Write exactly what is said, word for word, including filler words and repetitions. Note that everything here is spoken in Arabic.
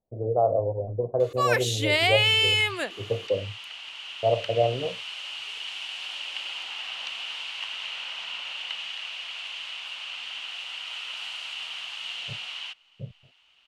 بعيد عن القهوة، عندهم حاجة اسمها For مهرجان الموزة عندهم shame! في تحفة. تعرف حاجة عنه؟